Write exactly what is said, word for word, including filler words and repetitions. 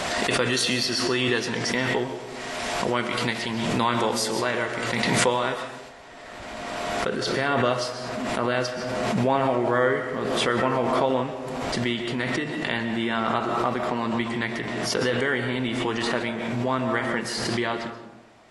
If I just use this lead as an example, I won't be connecting nine volts till later, I'll be connecting five. But this power bus allows one whole row, or sorry, one whole column to be connected and the uh, other, other column to be connected. So they're very handy for just having one reference to be able to